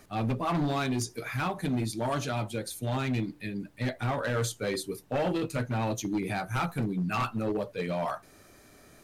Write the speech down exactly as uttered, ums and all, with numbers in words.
Uh, the bottom line is, how can these large objects flying in, in our airspace with all the technology we have, how can we not know what they are?